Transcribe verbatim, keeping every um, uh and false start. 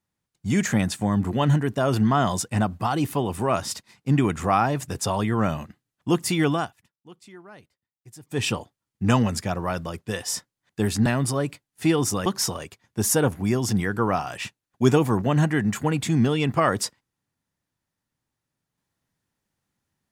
You transformed one hundred thousand miles and a body full of rust into a drive that's all your own. Look to your left. Look to your right. It's official. No one's got a ride like this. There's sounds like, feels like, looks like the set of wheels in your garage. With over one hundred twenty-two million parts,